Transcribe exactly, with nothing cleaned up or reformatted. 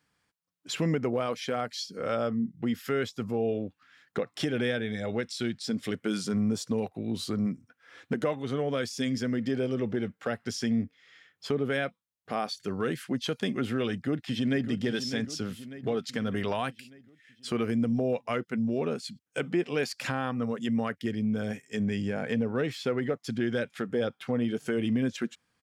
Swim with the whale sharks. Um, we first of all got kitted out in our wetsuits and flippers and the snorkels and the goggles and all those things, and we did a little bit of practicing sort of out past the reef, which I think was really good because you need good, to get a sense of what it's going to be like sort of in the more open water. It's a bit less calm than what you might get in the in the uh, in the reef. So we got to do that for about twenty to thirty minutes, which